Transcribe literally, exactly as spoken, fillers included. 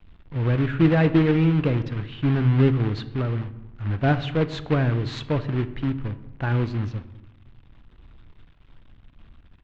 Already through the Iberian gate a human river was flowing, and the vast red square was spotted with people, thousands of them.